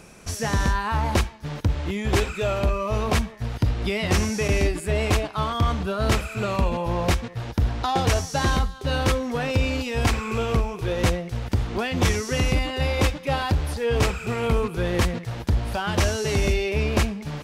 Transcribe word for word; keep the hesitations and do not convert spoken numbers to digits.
You to go, getting busy on the floor. All about the way you move it, when you really got to prove it. Finally